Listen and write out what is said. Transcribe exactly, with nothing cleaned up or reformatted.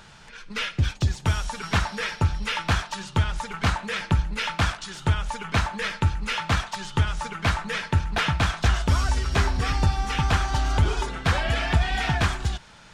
Just bounce to the beat, neck, neck. Just bounce to the beat, neck, neck. Just bounce to the beat, neck, neck. Just bounce to the beat, neck, neck.